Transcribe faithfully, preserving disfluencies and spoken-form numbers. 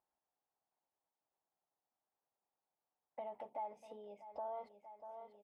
Pero qué tal si es todo, todo